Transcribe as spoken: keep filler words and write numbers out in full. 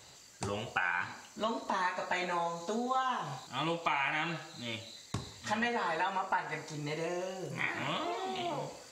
ลงป่าลงป่ากับไปนองตัวเอาลงป่านั้นนี่ขั้นได้หลายแล้วมาปั่นกันกินเด้อ